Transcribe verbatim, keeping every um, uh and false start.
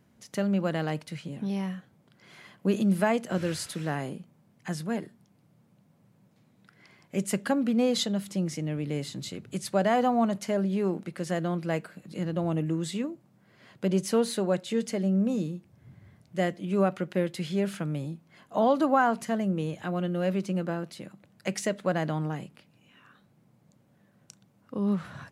to tell me what I like to hear. Yeah. We invite others to lie as well. It's a combination of things in a relationship. It's what I don't want to tell you because I don't like, I don't want to lose you, but it's also what you're telling me that you are prepared to hear from me, all the while telling me I want to know everything about you, except what I don't like. Yeah. Oh,